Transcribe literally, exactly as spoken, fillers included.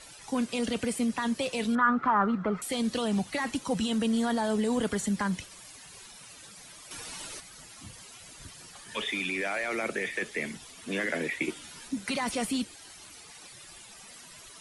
con el representante Hernán Cadavid del Centro Democrático. Bienvenido a la W, representante. Posibilidad de hablar de este tema. Muy agradecido. Gracias. Y